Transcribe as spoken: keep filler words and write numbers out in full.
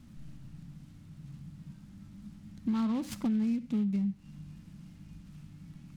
морозко на ютубе